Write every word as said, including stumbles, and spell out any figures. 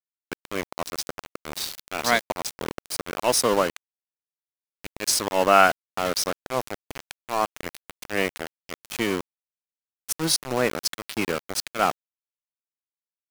the process as fast right. as possible. So also, like, in the midst of all that, I was like, oh, if I can talk, I can drink, I can chew, let's lose some weight, let's go keto, let's cut out